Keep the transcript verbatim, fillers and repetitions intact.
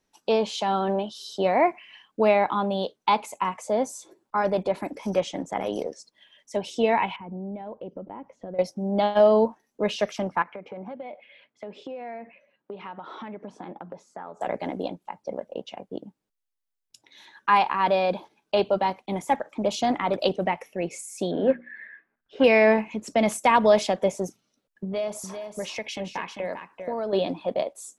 is shown here, where on the x-axis are the different conditions that I used. So here I had no ApoBec, so there's no restriction factor to inhibit. So here we have one hundred percent of the cells that are going to be infected with H I V. I added ApoBec in a separate condition, added ApoBec three C. Here it's been established that this is this, this restriction factor, factor poorly inhibits